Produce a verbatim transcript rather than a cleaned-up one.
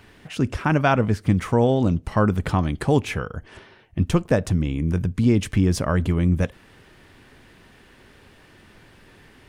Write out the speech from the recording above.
actually kind of out of his control and part of the common culture, and took that to mean that the B H P is arguing that